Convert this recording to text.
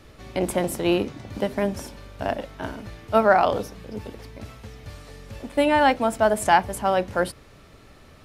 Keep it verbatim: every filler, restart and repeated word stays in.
intensity difference, but um, overall it was, it was a good experience. The thing I like most about the staff is how like personal